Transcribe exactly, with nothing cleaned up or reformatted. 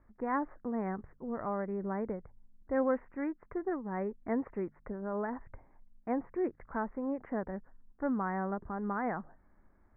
Gas lamps were already lighted. There were streets to the right and streets to the left, and streets crossing each other for mile upon mile.